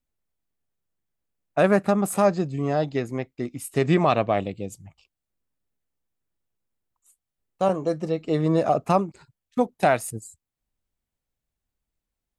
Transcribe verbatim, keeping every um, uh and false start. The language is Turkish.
Evet ama sadece dünyayı gezmek değil, istediğim arabayla gezmek. Sen de direkt evini a- tam çok tersiz.